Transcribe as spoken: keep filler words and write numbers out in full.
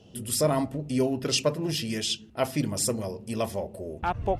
do sarampo e outras patologias, afirma Samuel Ilavoco. Há pouco